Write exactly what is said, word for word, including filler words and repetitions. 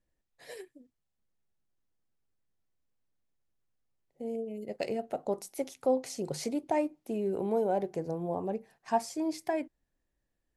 えー、だからやっぱこう知的好奇心、こう知りたいっていう思いはあるけども、あまり発信したい